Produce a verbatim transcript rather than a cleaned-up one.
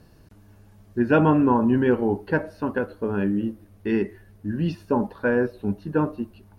Les amendements numéros quatre cent quatre-vingt-huit et huit cent treize sont identiques.